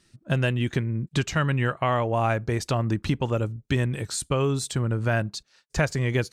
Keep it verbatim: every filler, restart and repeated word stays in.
And then you can determine your R O I based on the people that have been exposed to an event, testing against